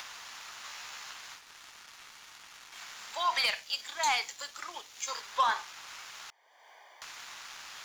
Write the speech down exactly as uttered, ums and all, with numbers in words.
Воблер играет в игру Чурбан.